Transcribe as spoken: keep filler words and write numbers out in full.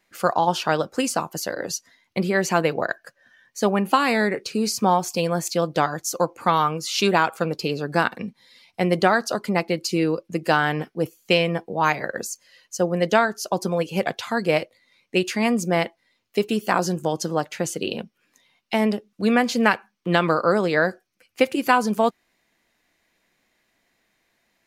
for all Charlotte police officers. And here's how they work. So when fired, two small stainless steel darts or prongs shoot out from the taser gun. And the darts are connected to the gun with thin wires. So when the darts ultimately hit a target, they transmit fifty thousand volts of electricity. And we mentioned that number earlier, fifty thousand volts.